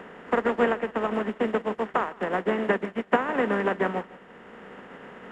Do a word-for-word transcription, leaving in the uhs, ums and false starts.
proprio quella che stavamo dicendo poco fa, cioè l'agenda digitale noi l'abbiamo